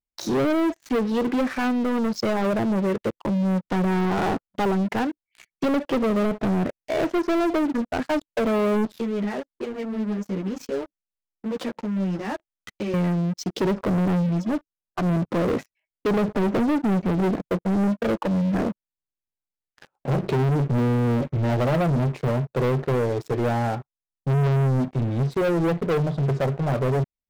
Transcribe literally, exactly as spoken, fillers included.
quieres seguir viajando, no sé, ahora moverte como para Talancán, tienes que volver a pagar. Esas son las desventajas, pero en general tiene muy buen servicio, mucha comodidad. Eh, si quieres comer ahí mismo, también puedes. Y los paisajes me ayudan, totalmente recomendado. Ok, me, me agrada mucho. Creo que sería un inicio de viaje. Podemos empezar como a ver